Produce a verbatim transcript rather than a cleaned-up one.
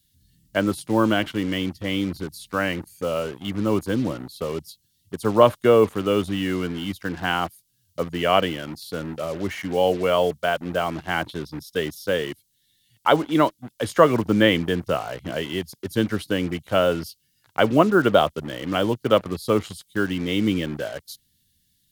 and the storm actually maintains its strength uh, even though it's inland. So it's it's a rough go for those of you in the eastern half of the audience, and uh, wish you all well. Batten down the hatches and stay safe. I you know I struggled with the name, didn't I? I it's it's interesting because I wondered about the name, and I looked it up at the Social Security Naming Index.